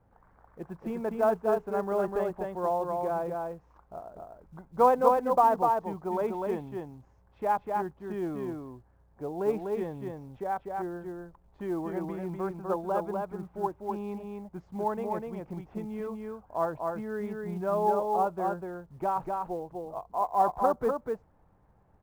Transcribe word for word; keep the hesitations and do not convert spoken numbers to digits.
It's a team that does this, and I'm really thankful for all of you guys. Uh, go ahead and open your Bibles to Galatians chapter two. Galatians chapter two. We're going to be in verses eleven through fourteen this morning as we continue our series, No Other Gospel. Our purpose